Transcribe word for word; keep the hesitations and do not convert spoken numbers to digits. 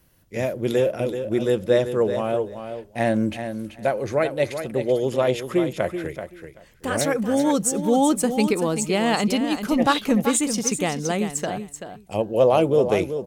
Yeah, we lived uh, we lived there for a while, and and that was right next to the Walls Ice Cream Factory. That's right, Wards, Wards, I think it was. Yeah, and didn't you come back and visit it again later? Uh, well, I will be.